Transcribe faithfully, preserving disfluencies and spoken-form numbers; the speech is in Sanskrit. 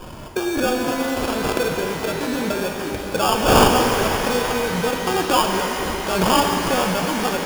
दर्पणकार्यं तथा च बहु भवति।